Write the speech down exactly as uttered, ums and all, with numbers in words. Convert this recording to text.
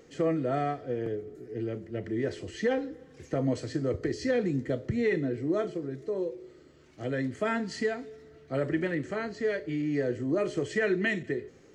Son la, eh, la, la prioridad social. Estamos haciendo especial hincapié en ayudar sobre todo a la infancia, a la primera infancia y ayudar socialmente